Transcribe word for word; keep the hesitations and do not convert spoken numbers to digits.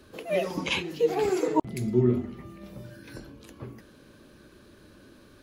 Une boule.